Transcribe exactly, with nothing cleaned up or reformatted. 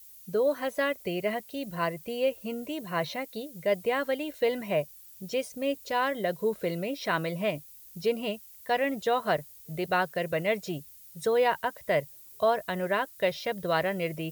दो हजार तेरह की भारतीय हिंदी भाषा की गद्यावली फिल्म है, जिसमें चार लघु फिल्में शामिल हैं, जिन्हें करण जौहर, दिबाकर बनर्जी, ज़ोया अख्तर और अनुराग कश्यप द्वारा निर्देशित